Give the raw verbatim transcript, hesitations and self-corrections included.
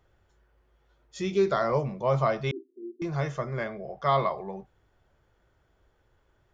司機大佬唔該快啲，先喺粉嶺禾家樓路